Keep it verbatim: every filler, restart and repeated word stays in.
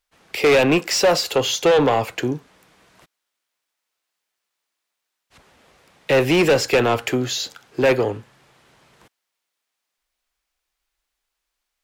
Και ανοίξα στο στόμα αυτού, εδίδασκεν αυτούς λέγον.